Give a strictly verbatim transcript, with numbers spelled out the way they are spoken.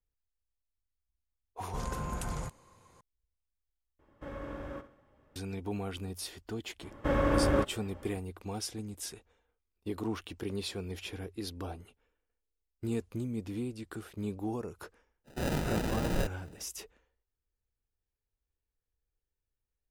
Бумажные цветочки, золоченый пряник масленицы, игрушки, принесенные вчера из бани. Нет ни медведиков, ни горок. Пропала радость.